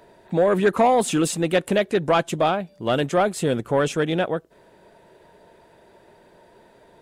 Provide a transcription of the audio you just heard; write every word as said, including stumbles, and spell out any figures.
More of your calls. You're listening to Get Connected, brought to you by London Drugs here in the Corus Radio Network.